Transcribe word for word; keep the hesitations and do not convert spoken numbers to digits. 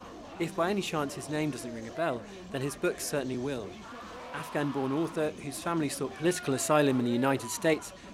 If by any chance his name doesn't ring a bell, then his book certainly will. Afghan-born author whose family sought political asylum in the United States